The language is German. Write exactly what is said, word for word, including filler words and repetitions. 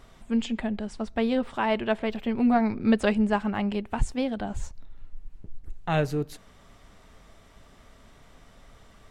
wünschen könntest, was Barrierefreiheit oder vielleicht auch den Umgang mit solchen Sachen angeht, was wäre das? Also